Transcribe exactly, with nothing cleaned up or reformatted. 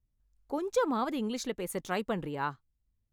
கொஞ்சமாவது இங்கிலீஷ்ல பேச ட்ரை பண்றியா?